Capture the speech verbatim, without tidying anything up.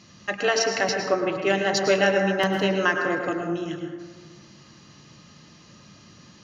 La clásica se convirtió en la escuela dominante en macroeconomía.